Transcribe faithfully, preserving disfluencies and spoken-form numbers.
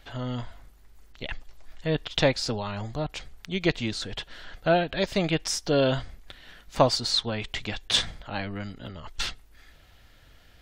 Uh, yeah, it takes a while, but you get used to it. But I think it's the fastest way to get iron and up.